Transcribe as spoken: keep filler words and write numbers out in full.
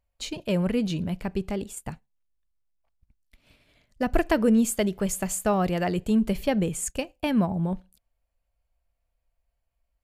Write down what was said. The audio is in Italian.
e un regime capitalista. La protagonista di questa storia dalle tinte fiabesche è Momo.